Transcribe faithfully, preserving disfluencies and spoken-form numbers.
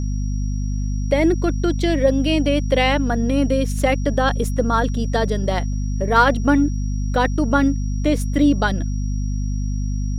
तेनकुट्टू च रंगें दे त्रै मन्ने दे सैट्ट दा इस्तेमाल कीता जंदा ऐ, राजबण्ण, काटुबण्ण ते स्त्रीबण्ण।